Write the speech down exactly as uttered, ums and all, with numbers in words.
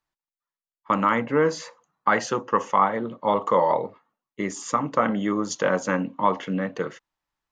Anhydrous isopropyl alcohol is sometimes used as an alternative.